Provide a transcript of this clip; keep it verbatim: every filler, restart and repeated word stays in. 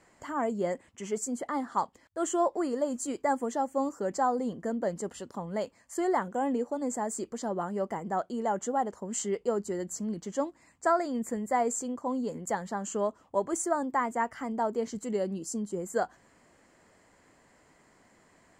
他而言只是兴趣爱好。都说物以类聚，但冯绍峰和赵丽颖根本就不是同类，所以两个人离婚的消息，不少网友感到意料之外的同时，又觉得情理之中。赵丽颖曾在星空演讲上说，我不希望大家看到电视剧里的女性角色，